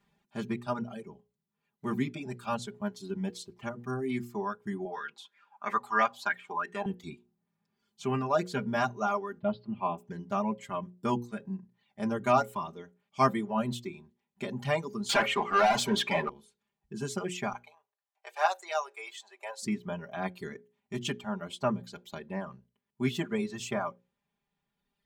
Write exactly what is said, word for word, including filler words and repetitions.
has become an idol. We're reaping the consequences amidst the temporary euphoric rewards of a corrupt sexual identity. So when the likes of Matt Lauer, Dustin Hoffman, Donald Trump, Bill Clinton, and their godfather, Harvey Weinstein, get entangled in sexual harassment scandals, is this so shocking? If half the allegations against these men are accurate, it should turn our stomachs upside down. We should raise a shout.